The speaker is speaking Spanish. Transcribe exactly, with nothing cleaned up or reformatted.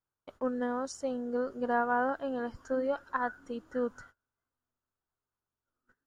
Un nuevo single grabado en el estudio Attitude.